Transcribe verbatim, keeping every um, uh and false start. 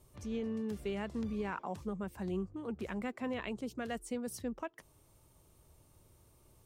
Den werden wir auch nochmal verlinken. Und Bianca kann ja eigentlich mal erzählen, was für ein Podcast